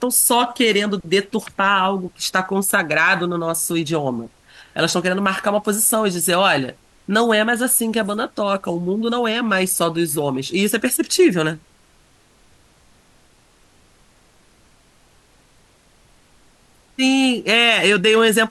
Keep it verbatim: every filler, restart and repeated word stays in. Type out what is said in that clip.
estão só querendo deturpar algo que está consagrado no nosso idioma. Elas estão querendo marcar uma posição e dizer, olha, não é mais assim que a banda toca, o mundo não é mais só dos homens. E isso é perceptível, né? Sim, é, eu dei um exemplo